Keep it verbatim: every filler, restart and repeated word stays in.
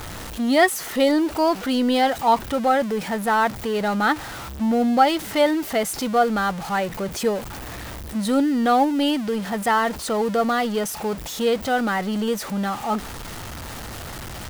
यस फिल्मको premier October दुई हजार तेह्रमा मुम्बई फिल्म फेस्टिभलमा भएको थियो, जुन नौ मे दुई हजार चौधमा यसको थिएटरमा रिलिज हुन